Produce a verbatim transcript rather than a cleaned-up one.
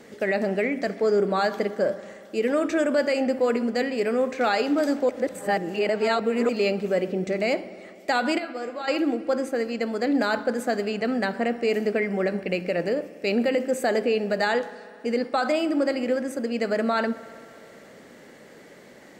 கழகங்கள் தற்போது ஒரு மாதத்திற்கு இருநூற்று இருபத்தைந்து கோடி முதல் இருநூற்று ஐம்பது கோடி வியாபாரிகள் இயங்கி வருகின்றன. தவிர வருவாயில் முப்பது சதவீதம் முதல் நாற்பது சதவீதம் நகர பேருந்துகள் மூலம் கிடைக்கிறது. பெண்களுக்கு சலுகை என்பதால் இதில் பதினைந்து முதல் இருபது சதவீத வருமானம்